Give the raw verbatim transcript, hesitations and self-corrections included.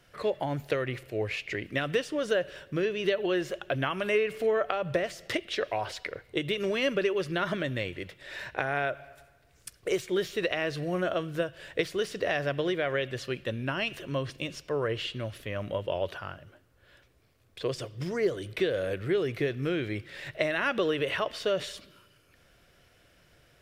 on thirty-fourth Street. Now, this was a movie that was nominated for a Best Picture Oscar. It didn't win, but it was nominated. Uh, it's listed as one of the, it's listed as, I believe I read this week, the ninth most inspirational film of all time. So it's a really good, really good movie. And I believe it helps us